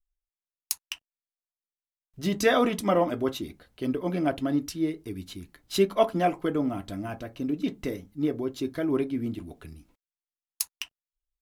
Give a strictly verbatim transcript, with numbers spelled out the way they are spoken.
Ji te orit marom e bwo chik, kendo onge ng'at manitie e wi chik. Chik ok nyal kwedo ng'ato ang'ata, kendo ji te ni e bwo chik kaluwore gi winjruokni.